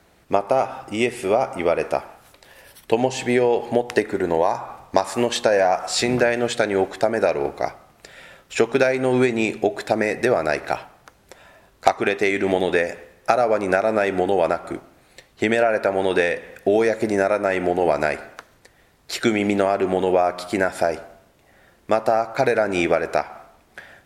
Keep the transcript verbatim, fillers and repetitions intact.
またイエスは言われた。灯火を持ってくるのはマスの下や寝台の下に置くためだろうか。食台の上に置くためではないか。隠れているものであらわにならないものはなく、秘められたもので公にならないものはない。聞く耳のあるものは聞きなさい。また彼らに言われた。